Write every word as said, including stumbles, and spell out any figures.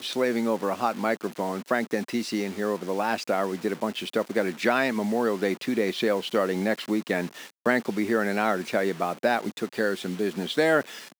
slaving over a hot microphone. Frank Dentisi in here over the last hour. We did a bunch of stuff. We got a giant Memorial Day two-day sale starting next weekend. Frank will be here in an hour to tell you about that. We took care of some business there.